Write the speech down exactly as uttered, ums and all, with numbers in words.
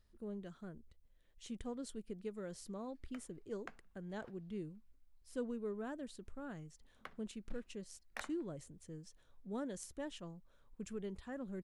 going to hunt. She told us we could give her a small piece of ilk, and that would do. So we were rather surprised when she purchased two licenses, one a special, which would entitle her